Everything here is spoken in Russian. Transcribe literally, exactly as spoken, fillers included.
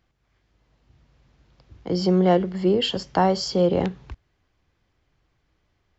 земля любви шестая серия